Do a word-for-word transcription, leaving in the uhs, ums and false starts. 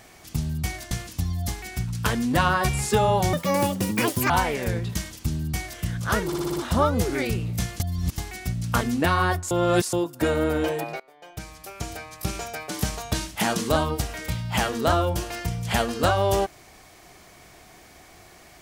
I'm not so good. I'm tired. I'm hungry. I'm not so good. Hello, hello, hello.